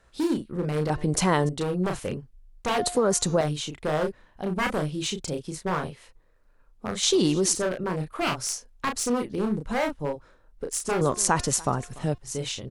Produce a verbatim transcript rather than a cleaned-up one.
He remained up in town doing nothing, doubtful as to where he should go and whether he should take his wife, while she was still at Manor Cross, absolutely in the purple, but still not satisfied with her position.